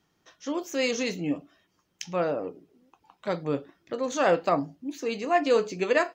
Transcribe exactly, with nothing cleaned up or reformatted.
живут своей жизнью, как бы продолжают там ну, свои дела делать и говорят